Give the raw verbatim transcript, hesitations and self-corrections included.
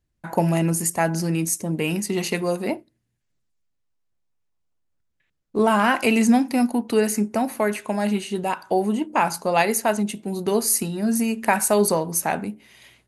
como é nos Estados Unidos também, você já chegou a ver? Lá, eles não têm uma cultura assim tão forte como a gente de dar ovo de Páscoa. Lá eles fazem tipo uns docinhos e caça aos ovos, sabe?